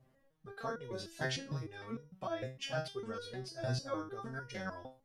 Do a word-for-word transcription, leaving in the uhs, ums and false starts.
McCartney was affectionately known by Chatswood residents as our Governor General.